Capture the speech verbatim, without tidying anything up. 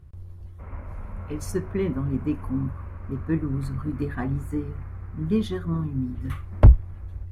Elle se plaît dans les décombres, les pelouses rudéralisées, légèrement humides.